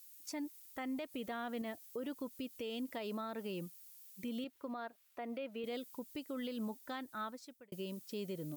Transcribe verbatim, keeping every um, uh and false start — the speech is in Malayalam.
അച്ഛൻ തൻ്റെ പിതാവിന് ഒരു കുപ്പി തേൻ കൈമാറുകയും ദിലീപ് കുമാർ തൻ്റെ വിരൽ കുപ്പിക്കുള്ളിൽ മുക്കാൻ ആവശ്യപ്പെടുകയും ചെയ്തിരുന്നു.